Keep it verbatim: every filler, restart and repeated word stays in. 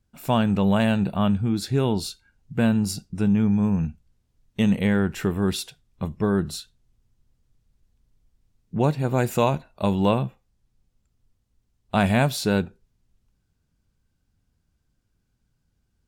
find the land on whose hills bends the new moon, in air traversed of birds. What have I thought of love? I have said,